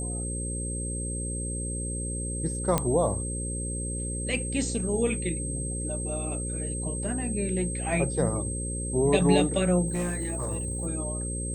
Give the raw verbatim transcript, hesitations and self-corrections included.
किसका हुआ? लाइक किस रोल के लिए, मतलब एक होता है ना कि लाइक आई अच्छा वो डेवलपर हो गया या हाँ, फिर कोई और